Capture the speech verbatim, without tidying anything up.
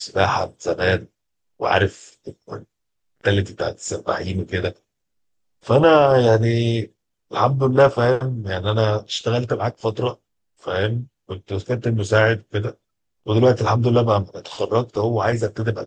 سباحة زمان، وعارف التالتي بتاعت السباحين وكده. فانا يعني الحمد لله فاهم، يعني انا اشتغلت معاك فتره، فاهم، كنت كابتن مساعد كده، ودلوقتي الحمد لله بقى اتخرجت اهو، وعايز ابتدي